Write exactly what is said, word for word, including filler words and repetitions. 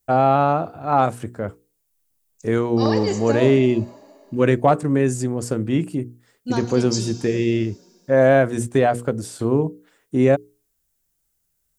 A, a África. Eu Olha só. morei, morei quatro meses em Moçambique e Não depois eu acredito. visitei, é, visitei a África do Sul.